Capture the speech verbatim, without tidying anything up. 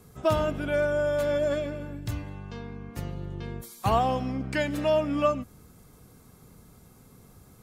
Padre, aunque no lo